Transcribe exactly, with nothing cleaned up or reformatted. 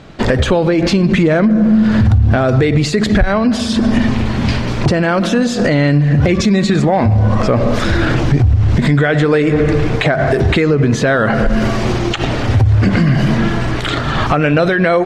At twelve eighteen p.m., uh, baby six pounds, ten ounces, and eighteen inches long. So we congratulate Caleb and Sarah. On another note,